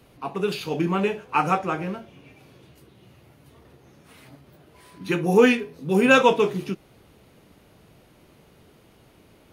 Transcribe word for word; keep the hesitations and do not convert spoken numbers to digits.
আপনাদের স্বাভিমানে আঘাত লাগে না? যে বহিরাগত কিছু